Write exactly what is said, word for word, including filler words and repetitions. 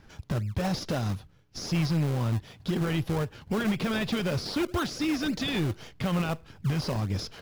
the best of Season one. Get ready for it. We're going to be coming at you with a Super Season two coming up this August.